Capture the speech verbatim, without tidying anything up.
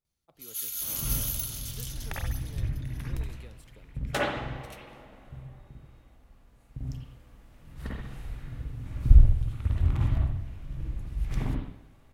Happy with this. This is an argument really against gun control.